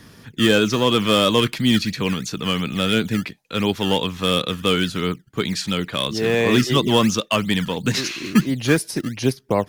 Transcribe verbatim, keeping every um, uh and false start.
Yeah, there's a lot of uh, a lot of community tournaments at the moment, and I don't think an awful lot of uh, of those are putting snow cards. Yeah, in, or at least it, not the ones that I've been involved in. it, it just it just part